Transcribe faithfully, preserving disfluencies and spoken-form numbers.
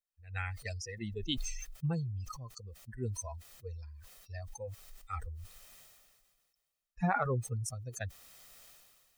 นานาอย่างเสรีโดยที่ไม่มีข้อกำหนดเรื่องของเวลาแล้วก็อารมณ์ถ้าอารมณ์คนฟังต้องการ